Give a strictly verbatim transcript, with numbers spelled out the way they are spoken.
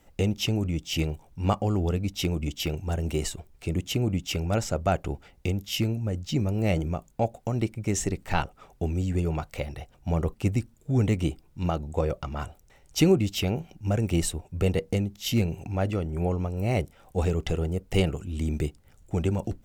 en chieng' odiochieng' ma oluwore gi chieng' odiochieng' mar ngeso. Kendo chieng' odiochieng' mar sabato en chieng' ma ji mang'eny ma ok ondik gi sirikal omi yweyo makende mondo kidhi kuondegi mag goyo amal. Chieng' odiochieng' mar ngeso bende en chieng' ma jonyuol mang'eny ohero tero nyithindo limbe kuonde ma